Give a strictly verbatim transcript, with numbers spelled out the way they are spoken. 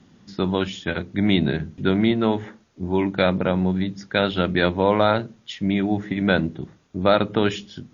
miejscowościach gminy Dominów, Wólka Abramowicka, Żabia Wola, Ćmiłów i Mentów. Wartość